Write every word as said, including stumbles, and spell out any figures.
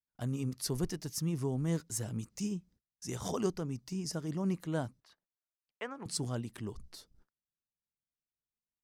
אני צובט את עצמי ואומר, זה אמיתי? זה יכול להיות אמיתי? זה הרי לא נקלט. אין לנו צורה לקלוט.